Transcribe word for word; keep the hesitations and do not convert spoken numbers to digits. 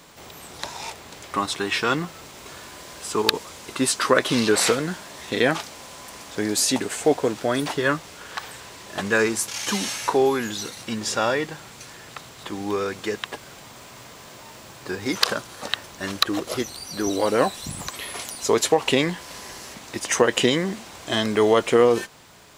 translation. So it is tracking the sun here. So you see the focal point here, and there is two coils inside to uh, get the heat and to hit the water. So it's working, it's tracking, and the water